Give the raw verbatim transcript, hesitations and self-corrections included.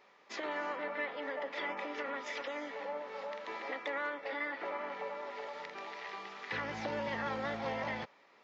Swear on my brain like the tattoos on my skin. Nothing wrong with that. I'm assuming they all love me.